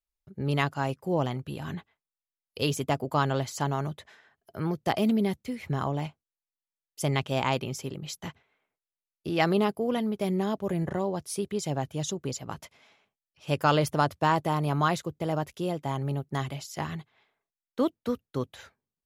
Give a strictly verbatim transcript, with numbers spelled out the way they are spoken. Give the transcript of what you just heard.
Minä kai kuolen pian. Ei sitä kukaan ole sanonut, mutta en minä tyhmä ole. Sen näkee äidin silmistä. Ja minä kuulen, miten naapurin rouvat sipisevät ja supisevat. He kallistavat päätään ja maiskuttelevat kieltään minut nähdessään. Tut, tut, tut.